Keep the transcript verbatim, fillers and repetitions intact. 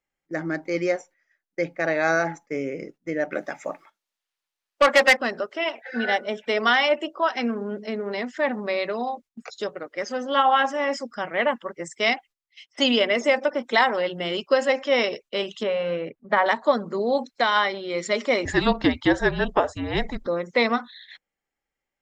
las materias descargadas de, de la plataforma. Porque te cuento que, mira, el tema ético en un, en un enfermero, yo creo que eso es la base de su carrera, porque es que, si bien es cierto que, claro, el médico es el que, el que da la conducta y es el que dice lo que hay que hacerle al paciente y todo el tema,